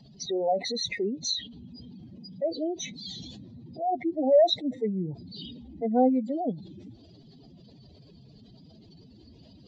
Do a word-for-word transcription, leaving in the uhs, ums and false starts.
He still likes his treats. Right, Inch? A lot of people were asking for you and how you're doing.